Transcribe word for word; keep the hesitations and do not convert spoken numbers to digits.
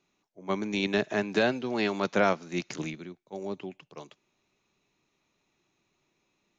Uma menina andando em uma trave de equilíbrio com um adulto pronto.